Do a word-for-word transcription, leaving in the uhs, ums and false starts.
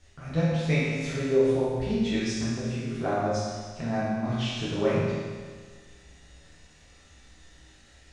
I don't think three or four peaches and a few flowers can add much to the weight.